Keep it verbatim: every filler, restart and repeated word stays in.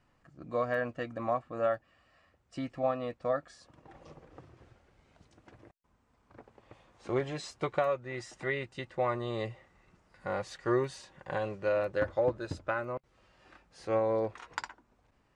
go ahead and take them off with our T twenty Torx. So we just took out these three T twenty uh, screws, and uh, they hold this panel. So